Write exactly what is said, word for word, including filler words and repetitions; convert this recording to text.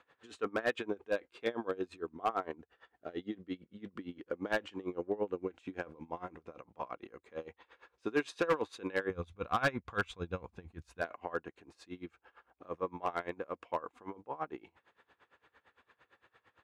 just imagine that that camera is your mind. Uh, you'd be you'd be imagining a world in which you have a mind without a body, okay? So there's several scenarios, but I personally don't think it's that hard to conceive of a mind apart from a body.